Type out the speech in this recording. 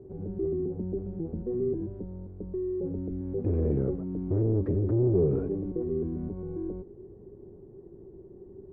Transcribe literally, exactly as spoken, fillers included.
Damn, I'm looking good.